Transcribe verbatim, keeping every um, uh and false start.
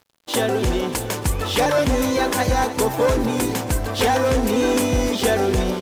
Sharoni, Sharoni, Yakaya Kofoni, Sharoni, Sharoni.